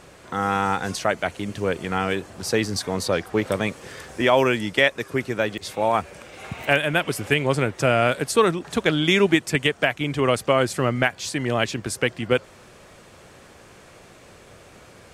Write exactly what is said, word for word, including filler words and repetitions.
uh, and straight back into it. You know, the season's gone so quick. I think the older you get, the quicker they just fly. And, and that was the thing, wasn't it? Uh, it sort of took a little bit to get back into it, I suppose, from a match simulation perspective, but